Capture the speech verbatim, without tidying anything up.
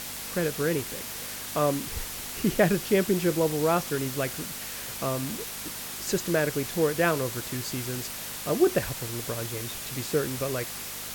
credit for anything. Um, he had a championship level roster, and he's like um, systematically tore it down over two seasons uh, with the help of LeBron James, to be certain. But like